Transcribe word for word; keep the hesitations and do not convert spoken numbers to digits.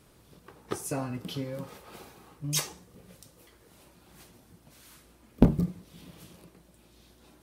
Sonic kill. Mm.